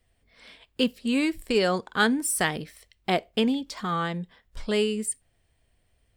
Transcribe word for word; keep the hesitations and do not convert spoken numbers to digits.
If you feel unsafe at any time, please